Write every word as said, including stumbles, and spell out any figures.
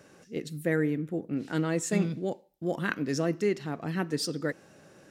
It's very important. And I think mm. what, what happened is I did have, I had this sort of great